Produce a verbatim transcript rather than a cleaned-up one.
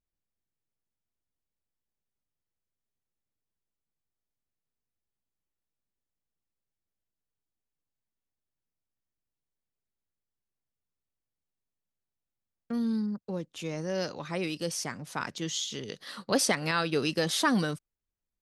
嗯，我觉得我还有一个想法，就是我想要有一个上门